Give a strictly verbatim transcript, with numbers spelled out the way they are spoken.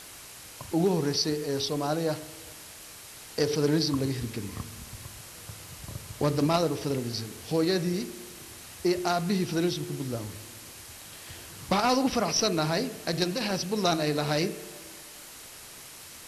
ugu horeysay ee Soomaaliya ee federalism laga hirgeliyay what the mother of federalism hooyadii ee aabihii federalism ku Puntland waxa aad ugu faraxsanahay ajandahaas Puntland ay lahayd